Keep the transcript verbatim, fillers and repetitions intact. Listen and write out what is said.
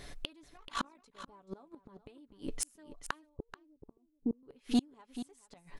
It is rather hard to go about alone with my baby, so I thought I would ask you if you have a sister.